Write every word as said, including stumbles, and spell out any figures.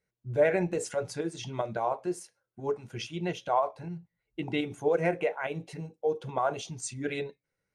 Während des französischen Mandates wurden verschiedene Staaten in dem vorher geeinten ottomanischen Syrien